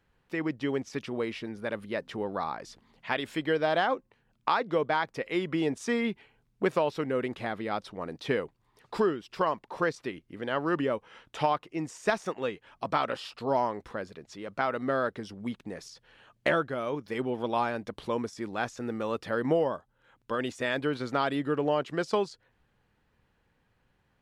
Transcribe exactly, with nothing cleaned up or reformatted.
they would do in situations that have yet to arise. How do you figure that out? I'd go back to A, B, and C, with also noting caveats one and two. Cruz, Trump, Christie, even now Rubio, talk incessantly about a strong presidency, about America's weakness. Ergo, they will rely on diplomacy less and the military more. Bernie Sanders is not eager to launch missiles.